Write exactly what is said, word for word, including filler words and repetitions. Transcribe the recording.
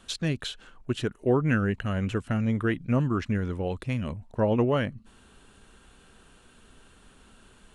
Snakes, which at ordinary times are found in great numbers near the volcano, crawled away.